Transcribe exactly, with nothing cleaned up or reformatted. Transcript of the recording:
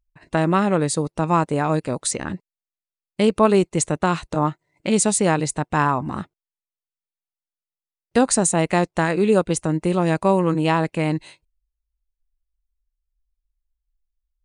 tai mahdollisuutta vaatia oikeuksiaan. Ei poliittista tahtoa, ei sosiaalista pääomaa. Doxa sai käyttää yliopiston tiloja koulun jälkeen